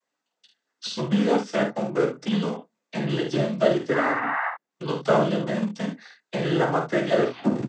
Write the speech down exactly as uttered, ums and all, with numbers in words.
Su vida se ha convertido en leyenda literal, notablemente en la materia del juego.